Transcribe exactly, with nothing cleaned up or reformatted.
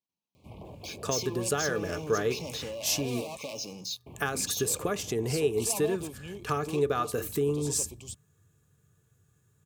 called the Desire Map, right? She asks this question, hey, instead of talking about the things